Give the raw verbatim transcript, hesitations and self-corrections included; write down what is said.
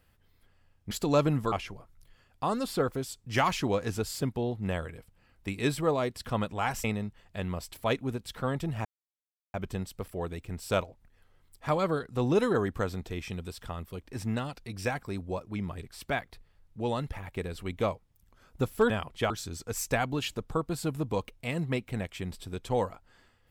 Next eleven verse Joshua. On the surface, Joshua is a simple narrative. The Israelites come at last to Canaan and must fight with its current inhabitants before they can settle. However, the literary presentation of this conflict is not exactly what we might expect. We'll unpack it as we go. The first now verses establish the purpose of the book and make connections to the Torah.